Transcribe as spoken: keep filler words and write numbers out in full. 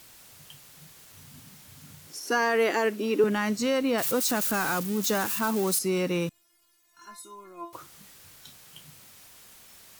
Sare ardiido Nigeria ɗo chaka Abuja ha hosere Aso Rock.